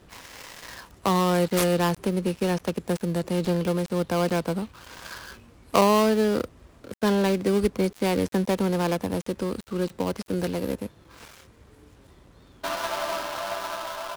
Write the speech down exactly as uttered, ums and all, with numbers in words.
और रास्ते में देखिए रास्ता कितना सुंदर था, जंगलों में से होता हुआ जाता था। और सनलाइट देखो कितने अच्छे आ रहे, सनसेट होने वाला था वैसे तो, सूरज बहुत ही सुंदर लग रहे थे।